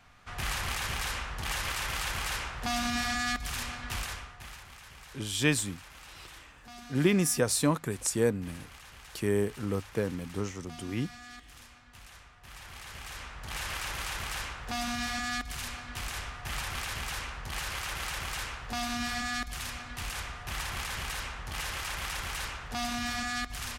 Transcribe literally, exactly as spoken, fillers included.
Jésus. L'initiation chrétienne, qui est le thème d'aujourd'hui,